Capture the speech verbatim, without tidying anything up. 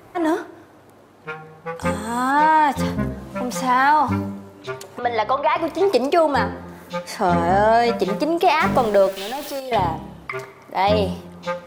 Nữa à, không sao, mình là con gái của Chính Chỉnh Chu mà. Trời ơi, chỉnh chính cái áp còn được nữa, nói chi là đây